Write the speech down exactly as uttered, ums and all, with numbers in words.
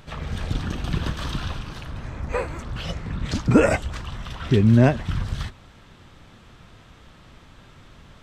Getting that.